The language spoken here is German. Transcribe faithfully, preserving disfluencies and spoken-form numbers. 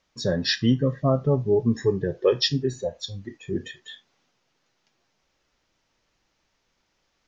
Sein Schwiegervater wurden von der deutschen Besatzung getötet.